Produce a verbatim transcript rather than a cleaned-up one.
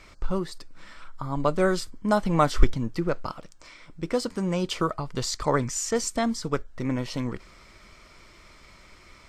post. Um, but there's nothing much we can do about it because of the nature of the scoring systems with diminishing returns.